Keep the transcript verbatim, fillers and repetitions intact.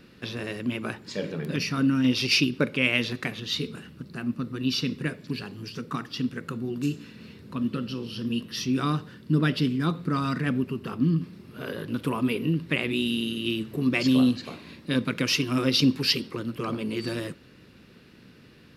casa meva. Certament. Això no és així perquè és a casa seva. Per tant, pot venir sempre, posant-nos d'acord sempre que vulgui, com tots els amics. Jo no vaig enlloc, però rebo tothom, naturalment, previ conveni, perquè si no és impossible, naturalment, he de...